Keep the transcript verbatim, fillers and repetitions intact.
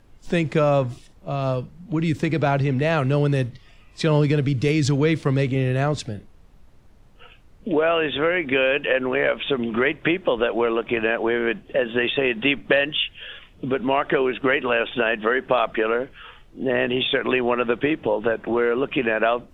think of, uh, what do you think about him now, knowing that it's only going to be days away from making an announcement? Well, he's very good, and we have some great people that we're looking at. We have, a, as they say, a deep bench, but Marco was great last night, very popular, and he's certainly one of the people that we're looking at out